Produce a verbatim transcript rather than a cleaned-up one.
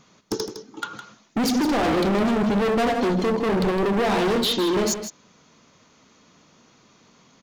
Disputò le rimanenti due partite contro Uruguay e Cile